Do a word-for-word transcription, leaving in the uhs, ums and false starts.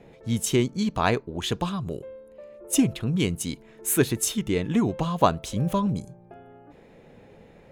一千一百五十八亩，建成面积四十七点六八万平方米。